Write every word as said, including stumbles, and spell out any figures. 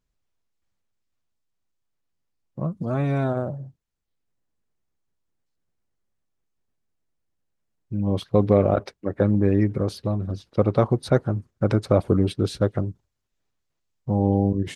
آه، ما هي المواصلات بقى، قعدت في مكان بعيد أصلا هتضطر تاخد سكن، هتدفع فلوس للسكن. ومش